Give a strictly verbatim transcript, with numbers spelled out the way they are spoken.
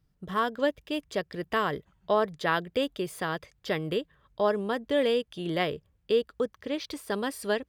भागवत के चक्रताल और जागटे के साथ चण्डे और मद्दळे की लय एक उत्कृष्ट समस्वर